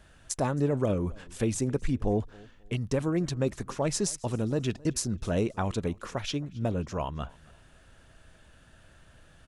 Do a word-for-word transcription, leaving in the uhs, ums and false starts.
stand in a row, facing the people, endeavouring to make the crisis of an alleged Ibsen play out of a crashing melodrama.